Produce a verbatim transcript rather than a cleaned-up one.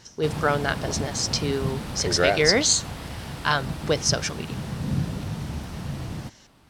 We've grown that business to six Congrats. figures um, with social media.